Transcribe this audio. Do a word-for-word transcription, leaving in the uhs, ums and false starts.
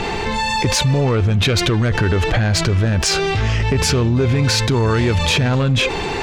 It's more than just a record of past events. It's a living story of challenge,